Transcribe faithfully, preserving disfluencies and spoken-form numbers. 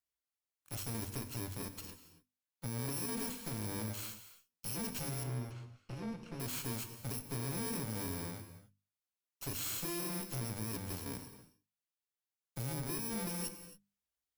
I say the pictures that many things, anytime, any places that believe you to see and be visible. You will make